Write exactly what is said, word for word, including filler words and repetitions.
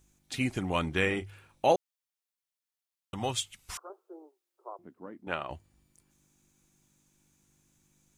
teeth in one day. All the most pressing topic right now